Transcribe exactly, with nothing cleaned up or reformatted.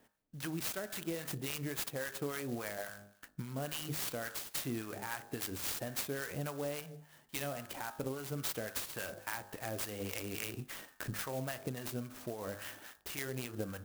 do we start to get into dangerous territory where money starts to act as a censor in a way, you know, and capitalism starts to act as a, a, a control mechanism for tyranny of the